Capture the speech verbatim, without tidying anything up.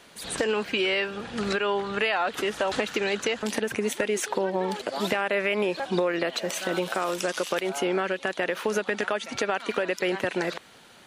Să nu fie vreo reacție sau mai știm noi ce. Am înțeles că există riscul de a reveni bolile acestea din cauza că părinții majoritatea refuză pentru că au citit ceva articole de pe internet.